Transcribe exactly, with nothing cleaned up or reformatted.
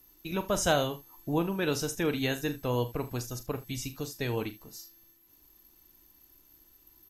el siglo pasado hubo numerosas teorías del todo propuestas por físicos teóricos.